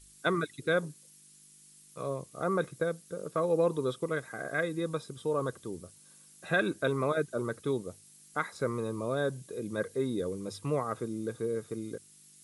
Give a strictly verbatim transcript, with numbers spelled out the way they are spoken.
أمّا الكتاب آه، أمّا الكتاب فهو برضه بيذكر لك الحقايق ديّة بس بصورة مكتوبة. هل المواد المكتوبة أحسن من المواد المرئية والمسموعة في ال في في ال